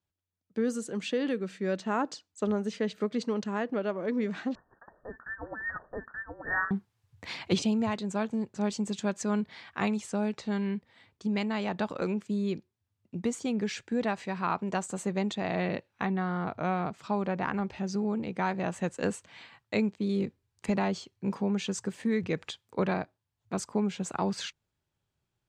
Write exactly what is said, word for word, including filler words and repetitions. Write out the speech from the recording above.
Böses im Schilde geführt hat, sondern sich vielleicht wirklich nur unterhalten wird, aber irgendwie war Ich denke mir halt, in solchen, solchen Situationen, eigentlich sollten die Männer ja doch irgendwie ein bisschen Gespür dafür haben, dass das eventuell einer äh, Frau oder der anderen Person, egal wer es jetzt ist, irgendwie vielleicht ein komisches Gefühl gibt oder was Komisches ausstrahlt.